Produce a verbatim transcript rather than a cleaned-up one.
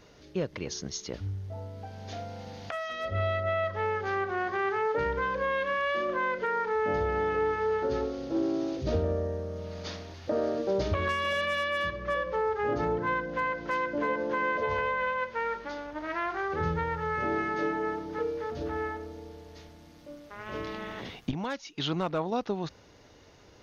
и окрестности. И мать, и жена Довлатова